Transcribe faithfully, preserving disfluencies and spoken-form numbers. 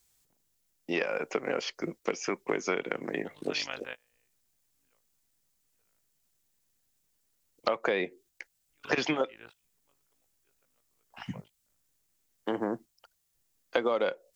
Yeah, eu também acho que pareceu coisa era meio. Os animais é. Ok. Na... Uhum. Agora,